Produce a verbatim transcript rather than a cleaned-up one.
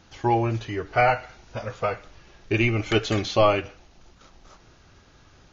throw into your pack. Matter of fact, it even fits inside